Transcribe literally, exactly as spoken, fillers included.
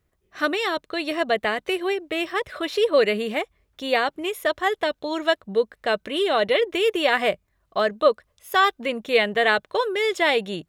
हमें आपको यह बताते हुए बेहद खुशी हो रही है कि आपने सफलतापूर्वक बुक का प्री ऑर्डर दे दिया है और बुक सात दिन के अंदर आपको मिल जाएगी।